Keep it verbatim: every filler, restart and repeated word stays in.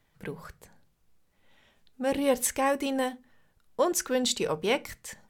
braucht. Man rührt das Geld rein und das gewünschte Objekt,